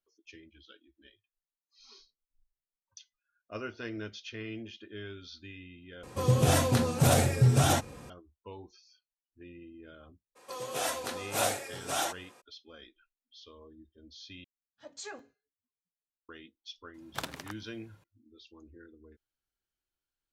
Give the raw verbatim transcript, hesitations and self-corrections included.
with the changes that you've made. Other thing that's changed is the uh, both the uh, name and rate displayed. So you can see Achoo. Rate springs you're using. This one here, the way